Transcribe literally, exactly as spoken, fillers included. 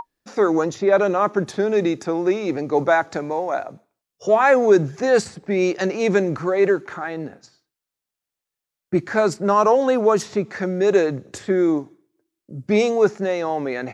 her when she had an opportunity to leave and go back to Moab. Why would this be an even greater kindness? Because not only was she committed to being with Naomi and